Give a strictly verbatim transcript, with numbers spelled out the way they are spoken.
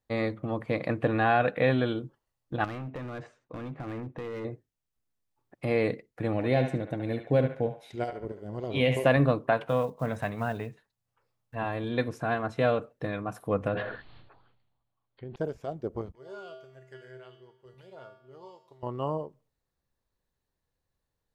Eh, como que entrenar el, el- la mente no es únicamente eh, primordial, sino también el cuerpo Claro, porque tenemos las y dos estar cosas. en contacto con los animales. A él le gustaba demasiado tener mascotas. Qué interesante, pues voy a tener que leer algo. Pues mira, luego, como no,